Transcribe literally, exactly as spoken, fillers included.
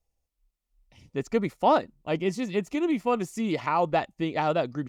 it's going to be fun. Like, it's just, it's going to be fun to see how that thing, how that group